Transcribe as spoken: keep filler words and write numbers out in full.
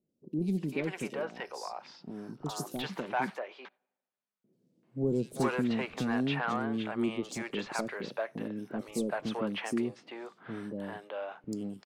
Even if he, Even does, if he take does take a loss, um, just, um, just the fact that he would have taken, taken that challenge, I mean, you would just have to respect it. I mean, that's what champions do. And, uh, and uh,